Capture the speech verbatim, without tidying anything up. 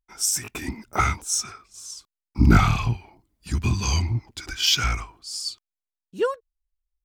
seeking answers. Now you belong to the shadows. You